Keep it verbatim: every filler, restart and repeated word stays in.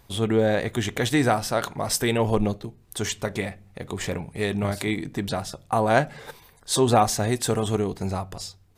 rozhoduje, jakože každý zásah má stejnou hodnotu, což tak je, jako v šermu, je jedno, jaký typ zásah. Ale jsou zásahy, co rozhodují ten zápas.